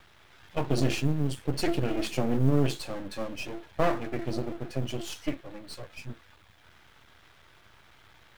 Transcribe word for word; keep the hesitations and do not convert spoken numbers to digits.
Opposition was particularly strong in Moorestown Township, partly because of the potential street running section.